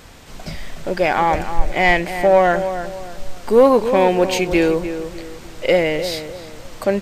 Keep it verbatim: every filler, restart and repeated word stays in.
Okay, um, and for Google Chrome, what you do is